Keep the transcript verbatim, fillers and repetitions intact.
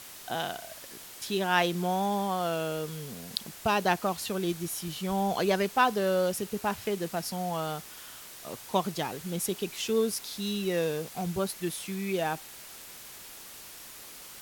euh, tiraillement, euh, pas d'accord sur les décisions. Il y avait pas de, c'était pas fait de façon euh, euh, cordiale, mais c'est quelque chose qui, euh, on bosse dessus et à